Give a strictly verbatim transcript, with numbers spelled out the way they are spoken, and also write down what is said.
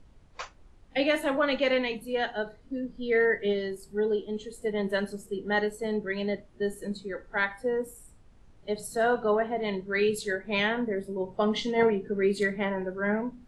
I guess I want to get an idea of who here is really interested in dental sleep medicine, bringing it, this into your practice. If so, go ahead and raise your hand. There's a little function there where you can raise your hand in the room.